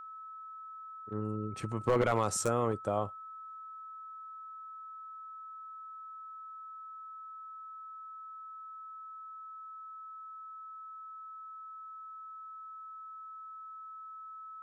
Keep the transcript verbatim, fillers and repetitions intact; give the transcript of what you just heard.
Hum, tipo programação e tal.